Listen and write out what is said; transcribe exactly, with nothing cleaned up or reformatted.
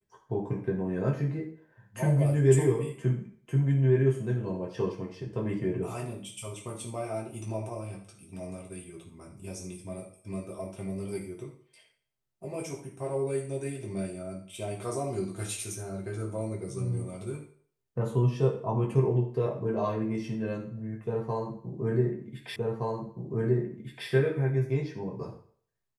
futbol kulüplerinde oynayanlar. Çünkü tüm gününü Vallahi çok veriyor. bir Tüm tüm gününü veriyorsun değil mi normal çalışmak için? Tabii ki veriyorsun. aynen ç- çalışmak için bayağı hani idman falan yaptık. İdmanlarda yiyordum ben. Yazın idmana, idmanda antrenmanları da gidiyordum. Ama çok bir para olayında değildim ben ya. Yani kazanmıyorduk açıkçası. Yani arkadaşlar falan da Hmm. kazanmıyorlardı. Ya sonuçta amatör olup da böyle aile geçindiren büyükler falan öyle kişiler falan öyle kişiler yok. Herkes genç mi orada?